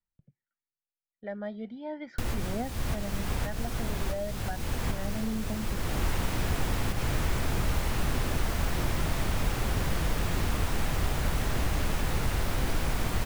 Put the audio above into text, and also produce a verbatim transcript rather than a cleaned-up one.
La mayoría de sus ideas para mejorar la seguridad del parque quedaron incompletas.